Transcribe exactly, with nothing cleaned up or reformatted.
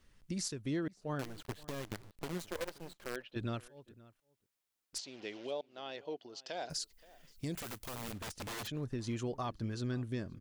These severe requirements were staggering, but Mister Edison's courage did not falter. It seemed a well-nigh hopeless task. He entered upon the investigation with his usual optimism and vim.